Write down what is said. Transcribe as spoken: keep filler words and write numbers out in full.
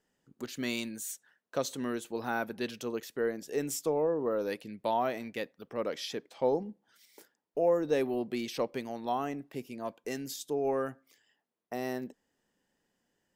which means customers will have a digital experience in store where they can buy and get the product shipped home, or they will be shopping online, picking up in store, and